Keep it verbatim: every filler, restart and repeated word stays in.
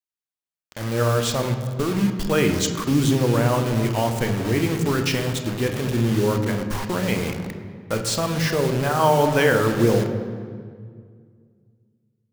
And there are some thirty plays cruising around in the offing, waiting for a chance to get into New York and praying that some show now or there will